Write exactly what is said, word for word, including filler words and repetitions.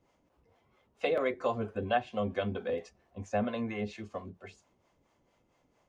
Feary covered the national gun debate, examining the issue from the perspective